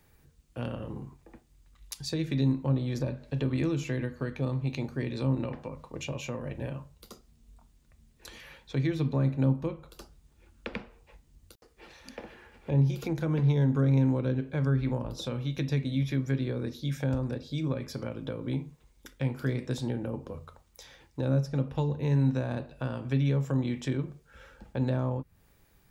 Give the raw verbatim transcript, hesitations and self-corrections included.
Um, say if he didn't want to use that Adobe Illustrator curriculum, he can create his own notebook, which I'll show right now. So here's a blank notebook. And he can come in here and bring in whatever he wants. So he could take a YouTube video that he found that he likes about Adobe and create this new notebook. Now that's going to pull in that uh, video from YouTube. And now